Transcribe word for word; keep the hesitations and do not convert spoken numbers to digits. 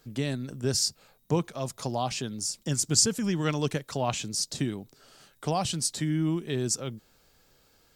Again, this book of Colossians, and specifically we're going to look at Colossians two. Colossians two is a